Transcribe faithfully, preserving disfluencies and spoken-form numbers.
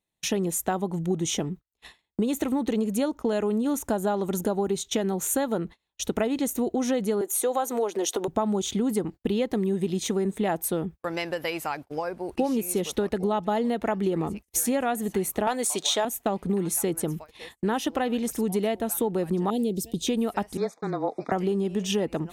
повышения ставок в будущем. Министр внутренних дел Клэр О'Нил сказала в разговоре с Channel семь, что правительство уже делает все возможное, чтобы помочь людям, при этом не увеличивая инфляцию. Помните, что это глобальная проблема. Все развитые страны сейчас столкнулись с этим. Наше правительство уделяет особое внимание обеспечению ответственного управления бюджетом,